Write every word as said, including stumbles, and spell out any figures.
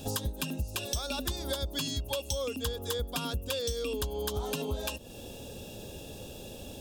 All I be where people for they party, oh.